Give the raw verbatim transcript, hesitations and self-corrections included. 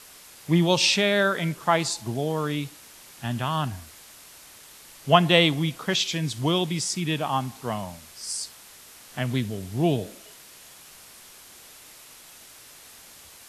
We will share in Christ's glory and honor. One day we Christians will be seated on thrones, and we will rule.